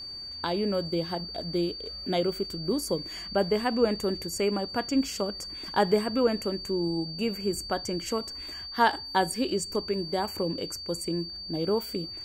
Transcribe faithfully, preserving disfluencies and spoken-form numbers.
uh, you know, the the Nairobi to do so. But the hubby went on to say, my parting shot, uh, the hubby went on to give his parting shot her, as he is stopping there from exposing Nairobi.